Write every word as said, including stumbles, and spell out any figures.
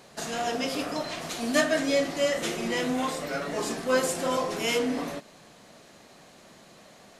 Ciudad de México, independiente, iremos, por supuesto, en